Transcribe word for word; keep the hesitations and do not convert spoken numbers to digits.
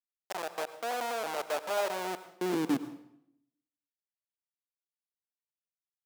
na bahari.